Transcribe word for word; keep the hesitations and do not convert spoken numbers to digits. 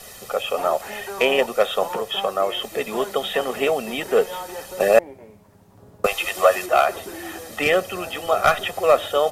educacional em educação profissional e superior estão sendo reunidas, né, com individualidade dentro de uma articulação